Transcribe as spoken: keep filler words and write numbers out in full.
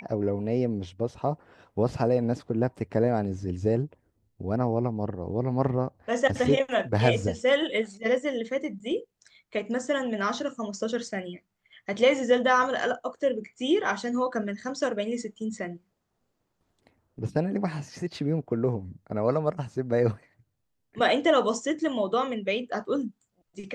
او لو نايم مش بصحى، واصحى الاقي الناس كلها بتتكلم عن الزلزال، وانا ولا مره ولا مره بس حسيت افهمك، يعني بهزه. الزلزال الزلازل اللي فاتت دي كانت مثلا من عشرة خمستاشر ثانية. هتلاقي الزلزال ده عمل قلق اكتر بكتير عشان هو كان من خمسة وأربعين ل ستين ثانية. بس انا ليه ما حسيتش بيهم كلهم؟ انا ولا مره حسيت باي. ما انت لو بصيت للموضوع من بعيد هتقول دي